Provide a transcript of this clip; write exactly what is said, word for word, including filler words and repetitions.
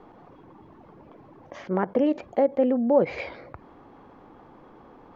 Смотреть — это любовь.